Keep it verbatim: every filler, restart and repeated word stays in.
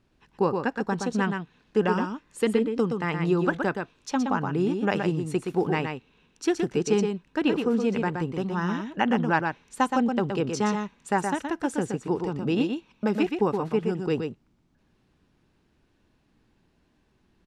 của các cơ quan chức năng, từ đó dẫn đến tồn tại nhiều bất cập trong quản lý loại hình dịch vụ này. Trước thực tế trên, các địa phương trên địa bàn tỉnh Thanh Hóa đã đồng loạt ra quân tổng kiểm tra, rà soát các cơ sở dịch vụ thẩm mỹ. Bài viết của phóng viên Hương Quỳnh.